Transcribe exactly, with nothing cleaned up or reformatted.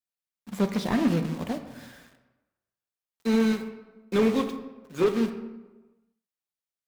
wirklich angeben, oder? Hm, nun gut, würden